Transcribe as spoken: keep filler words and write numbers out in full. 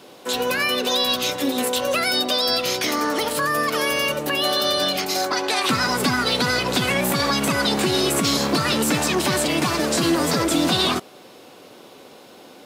Can I be, please can I be colorful and free? What the hell's going on? Can someone tell me please? Why I'm switching faster than the channels on T V?